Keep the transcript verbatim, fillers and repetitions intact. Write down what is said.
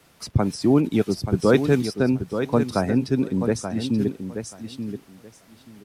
Expansion ihres bedeutendsten Kontrahenten im westlichen Mittelmeer.